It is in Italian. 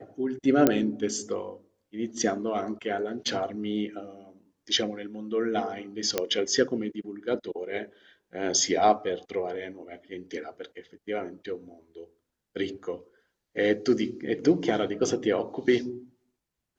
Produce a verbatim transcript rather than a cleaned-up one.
ultimamente sto iniziando anche a lanciarmi, eh, diciamo, nel mondo online dei social, sia come divulgatore, eh, sia per trovare nuova clientela, perché effettivamente è un mondo ricco. E tu, di- e tu, Chiara, di cosa ti occupi?